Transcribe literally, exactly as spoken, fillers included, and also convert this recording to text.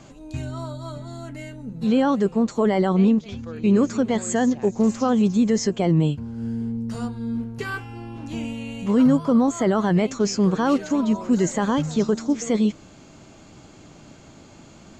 Il est hors de contrôle alors Mimk, une autre personne, au comptoir lui dit de se calmer. Bruno commence alors à mettre son bras autour du cou de Sarah qui retrouve ses riffs.